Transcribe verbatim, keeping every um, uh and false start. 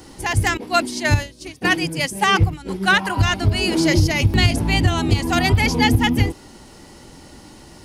Esam kopš šīs tradīcijas sākuma, nu katru gadu bijušas šeit. Mēs piedalāmies orientēšanās sacensībās.